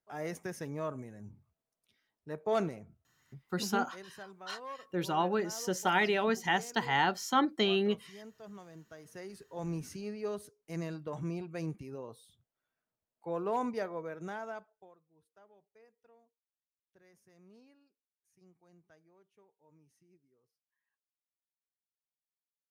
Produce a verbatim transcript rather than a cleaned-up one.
a este señor, miren. Le pone. For some, there's always, society always has to have something. cuatrocientos noventa y seis homicidios en el dos mil veintidós. Colombia gobernada por Gustavo Petro, trece mil cincuenta y ocho homicidios.